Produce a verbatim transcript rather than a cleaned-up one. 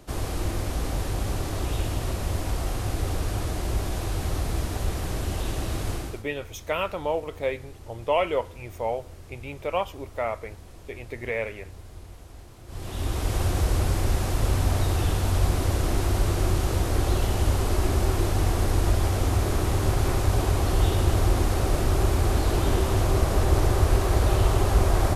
Er binne ferskate mooglikheden om deiljochtinfal yn dyn terrasoerkaping te integrearjen.